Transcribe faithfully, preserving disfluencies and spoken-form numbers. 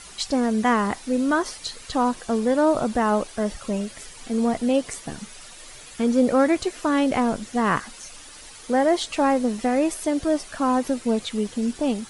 understand that, we must talk a little about earthquakes and what makes them. And in order to find out that, let us try the very simplest cause of which we can think.